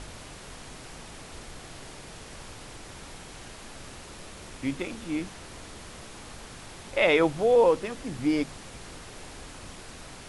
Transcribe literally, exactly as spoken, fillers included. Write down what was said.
Entendi. É, eu vou... Eu tenho que ver.